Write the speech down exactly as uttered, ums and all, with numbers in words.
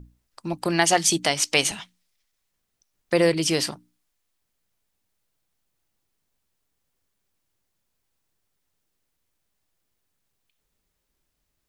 como con una salsita espesa, pero delicioso.